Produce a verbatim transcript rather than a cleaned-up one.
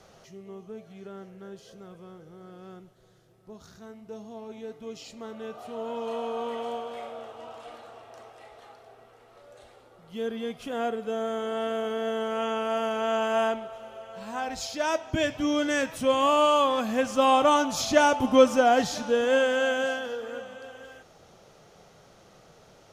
جونو بگیرن نشنون با خنده های دشمن تو گریه کردم هر شب بدون تو هزاران شب گذشته